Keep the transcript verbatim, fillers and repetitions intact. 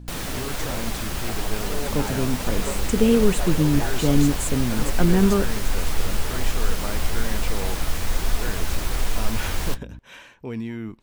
Cultivating Place. Today we're speaking with Jen Simmons, a member. I'm pretty sure my experiential experience. Um, when you